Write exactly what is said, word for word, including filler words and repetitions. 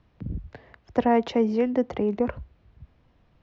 вторая часть зельды трейлер